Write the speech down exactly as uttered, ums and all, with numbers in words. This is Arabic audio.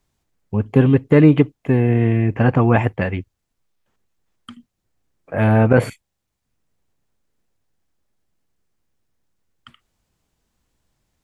والترم التاني جبت آه، تلاتة وواحد تقريبا. آه بس.